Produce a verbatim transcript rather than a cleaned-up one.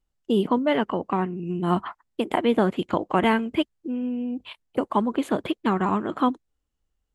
Thì không biết là cậu còn ờ, hiện tại bây giờ thì cậu có đang thích ừm, kiểu có một cái sở thích nào đó nữa không?